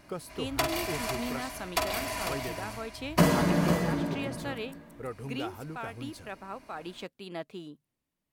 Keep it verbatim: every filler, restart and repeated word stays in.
કેન્દ્રની ચૂંટણીના સમીકરણ સાવ જુદા હોય છે અને રાષ્ટ્રીય સ્તરે ગ્રીન્સ પાર્ટી પ્રભાવ પાડી શકતી નથી.